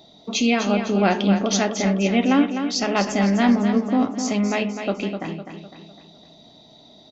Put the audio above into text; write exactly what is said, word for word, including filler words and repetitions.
Gutxiagotuak inposatzen direla salatzen da munduko zenbait tokitan.